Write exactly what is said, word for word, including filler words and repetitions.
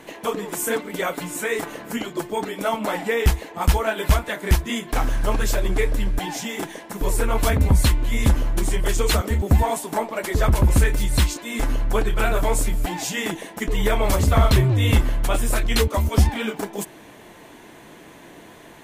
Eu desde sempre avisei, filho do pobre não malhei. Agora levanta e acredita, não deixa ninguém te impingir que você não vai conseguir. Os invejosos amigos falsos vão praguejar pra você desistir. Boi de branda vão se fingir que te amam, mas estão a mentir. Mas isso aqui nunca foi escrito porque